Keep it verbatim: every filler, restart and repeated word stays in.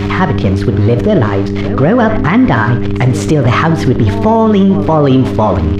inhabitants would live their lives, grow up and die, and still the house would be falling, falling, falling.